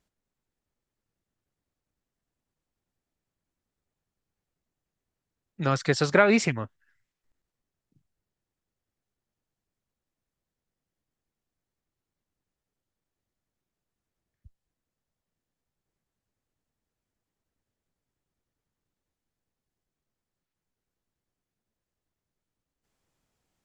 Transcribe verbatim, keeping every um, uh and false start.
No, es que eso es gravísimo.